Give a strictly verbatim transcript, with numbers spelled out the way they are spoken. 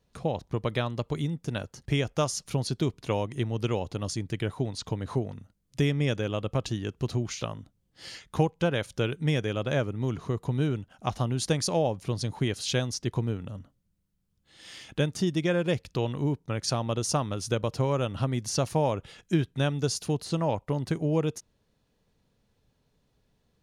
Hatpropaganda på internet petas från sitt uppdrag i Moderaternas integrationskommission. Det meddelade partiet på torsdagen. Kort därefter meddelade även Mullsjö kommun att han nu stängs av från sin chefstjänst i kommunen. Den tidigare rektorn och uppmärksammade samhällsdebattören Hamid Safar utnämndes tjugoarton till årets